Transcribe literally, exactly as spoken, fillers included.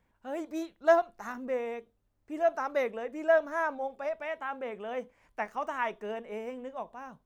เฮ้ยพี่เริ่มตามเบรกพี่เริ่มตามเบรกเลยพี่เริ่มห้าโมงเป๊ะๆตามเบรกเลยแต่เขาถ่ายเกินเองนึกออกเปล่า